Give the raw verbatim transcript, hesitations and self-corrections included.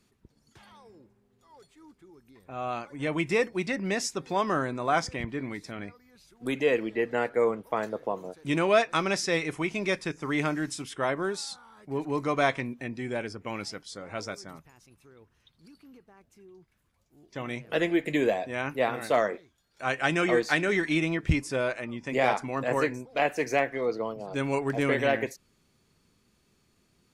Uh, yeah, we did. We did miss the plumber in the last game, didn't we, Tony? We did. We did not go and find the plumber. You know what? I'm gonna say if we can get to three hundred subscribers, we'll we'll go back and, and do that as a bonus episode. How's that sound? Tony? I think we can do that. Yeah. Yeah. All I'm right. sorry. I, I know you're. I, was, I know you're eating your pizza, and you think yeah, that's more important. That's, ex that's exactly what was going on. Than what we're I doing here. I could...